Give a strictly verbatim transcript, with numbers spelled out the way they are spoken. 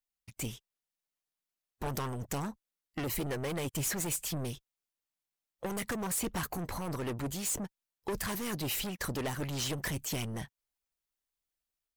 Pendant longtemps, le phénomène a été sous-estimé. On a commencé par comprendre le bouddhisme au travers du filtre de la religion chrétienne.